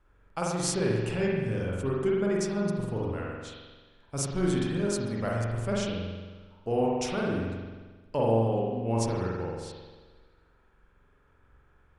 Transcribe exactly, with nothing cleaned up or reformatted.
As you say, he came here for a good many times before the marriage. I suppose you'd hear something about his profession, or trade, or whatever it was.